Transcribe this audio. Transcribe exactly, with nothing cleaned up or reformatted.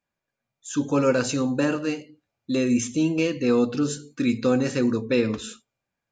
Su coloración verde le distingue de otros tritones europeos.